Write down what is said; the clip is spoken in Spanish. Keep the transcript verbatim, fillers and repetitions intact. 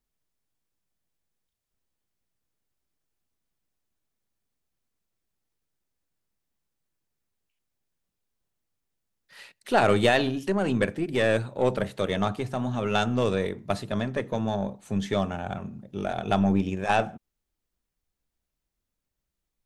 Claro, ya el tema de invertir ya es otra historia, ¿no? Aquí estamos hablando de básicamente cómo funciona la, la movilidad